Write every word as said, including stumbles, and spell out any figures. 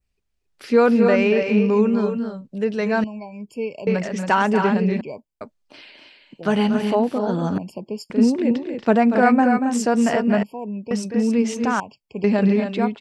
fjorten dage, en måned, måned, lidt længere nogle gange til, at man skal starte det her nye job. Hvordan forbereder man sig bedst muligt? Hvordan gør man sådan, at man får den bedst mulige start på det her nye job?